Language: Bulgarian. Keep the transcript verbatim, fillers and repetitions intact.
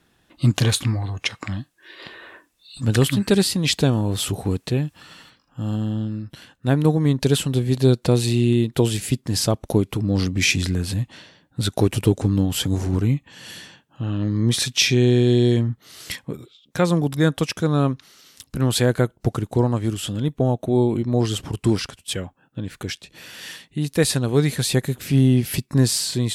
интересно мога да очакваме. Ме доста интересни неща има в слуховете. Uh, най-много ми е интересно да видя тази, този фитнес ап, който може би ще излезе, за който толкова много се говори. Uh, мисля, че казвам го от гледна точка на примерно сега как покрай коронавируса, нали, по-малко можеш да спортуваш като цяло, нали, вкъщи. И те се навъдиха всякакви фитнес